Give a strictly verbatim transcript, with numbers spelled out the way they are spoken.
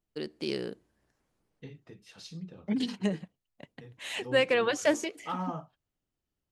くるっていう。えって写真見たらえだからもう写真あ